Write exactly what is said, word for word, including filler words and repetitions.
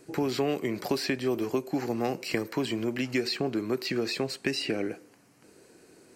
Proposons une procédure de recouvrement qui impose une obligation de motivation spéciale.